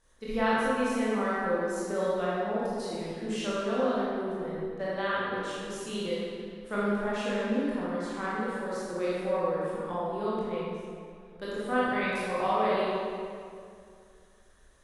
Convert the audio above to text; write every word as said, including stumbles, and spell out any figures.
The Piazza di San Marco was filled by a multitude who showed no other movement than that which proceeded from the pressure of newcomers trying to force their way forward from all the openings. But the front ranks were already